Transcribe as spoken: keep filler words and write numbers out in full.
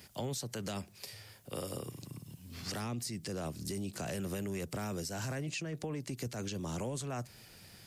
A on sa teda v rámci teda denníka N venuje práve zahraničnej politike, takže má rozhľad.